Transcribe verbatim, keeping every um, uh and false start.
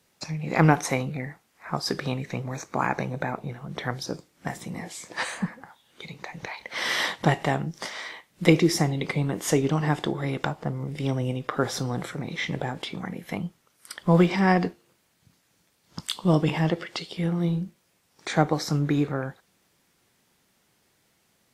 I'm not saying your house would be anything worth blabbing about, you know, in terms of messiness. Getting tongue-tied. But um, they do sign an agreement, so you don't have to worry about them revealing any personal information about you or anything. Well, we had, well, we had a particularly troublesome beaver